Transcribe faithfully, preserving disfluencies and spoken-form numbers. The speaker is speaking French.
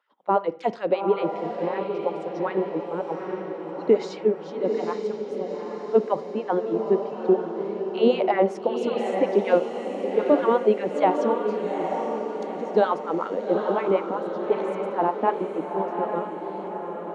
On parle de quatre-vingt mille infirmières qui vont se joindre au mouvement, donc beaucoup de chirurgies, d'opérations qui sont reportées dans les hôpitaux. Et euh, ce qu'on sait aussi, c'est qu'il n'y a, a pas vraiment de négociation qui, qui se donne en ce moment. Là. Il y a vraiment une impasse qui persiste à la table des technos en ce moment.